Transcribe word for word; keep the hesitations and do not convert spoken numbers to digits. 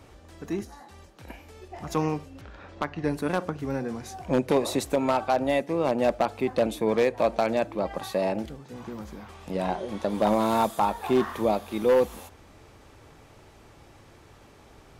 Berarti langsung pagi dan sore apa gimana deh Mas? Untuk sistem makannya itu hanya pagi dan sore, totalnya dua persen. Mas, ya. Ya, umpama pagi dua kilo,